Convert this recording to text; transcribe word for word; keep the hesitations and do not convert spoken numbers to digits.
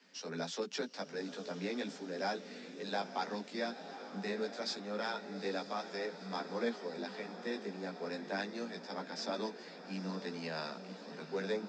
Sobre las ocho está previsto también el funeral en la parroquia de Nuestra Señora de la Paz de Marmolejo. El agente tenía cuarenta años, estaba casado y no tenía hijos. Recuerden